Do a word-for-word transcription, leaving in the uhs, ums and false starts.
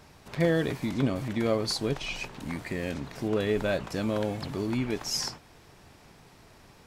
Paired, if you you know if you do have a Switch, you can play that demo. I believe it's